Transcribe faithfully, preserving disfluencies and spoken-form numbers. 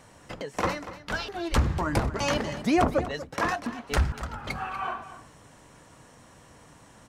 Sam, I need it for a number. Deal for this.